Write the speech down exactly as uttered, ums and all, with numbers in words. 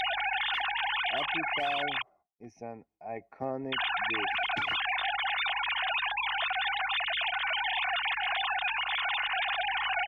Apple pie is an iconic dish.